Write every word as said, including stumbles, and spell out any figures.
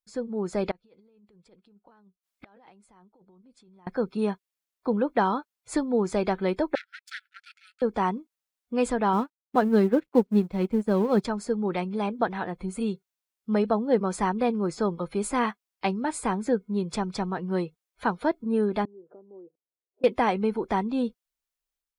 Sương mù dày đặc hiện lên từng trận kim quang, đó là ánh sáng của bốn mươi chín lá cờ kia. Cùng lúc đó, sương mù dày đặc lấy tốc độ tiêu tán. Ngay sau đó, mọi người rốt cục nhìn thấy thứ giấu ở trong sương mù đánh lén bọn họ là thứ gì. Mấy bóng người màu xám đen ngồi xổm ở phía xa, ánh mắt sáng rực nhìn chằm chằm mọi người, phảng phất như đang nhìn con mồi. Hiện tại mê vụ tán đi.